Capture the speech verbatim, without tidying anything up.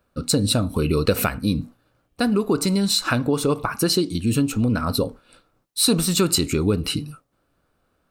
正向回流的反应。但如果今天韩国时候把这些乙醛酸全部拿走，是不是就解决问题了？